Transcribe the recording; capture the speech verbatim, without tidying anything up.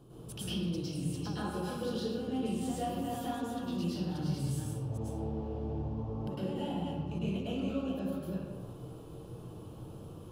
Communities at the foot of many seven thousand meter mountains. But there, in April of the